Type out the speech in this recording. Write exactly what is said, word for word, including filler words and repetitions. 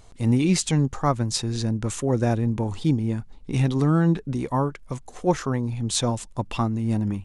In the eastern provinces, and before that in Bohemia, he had learned the art of quartering himself upon the enemy.